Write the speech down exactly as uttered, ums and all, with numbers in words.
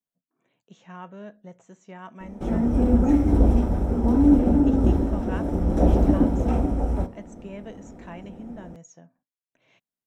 Ich habe letztes Jahr meinen Job gewechselt. Ich ging voran und ich tat so, als gäbe es keine Hindernisse.